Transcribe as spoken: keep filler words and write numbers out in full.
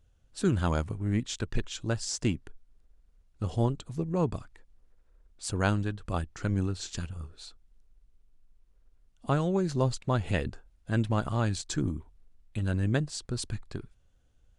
Soon, however, we reached a pitch less steep, the haunt of the roebuck, surrounded by tremulous shadows. I always lost my head, and my eyes too, in an immense perspective.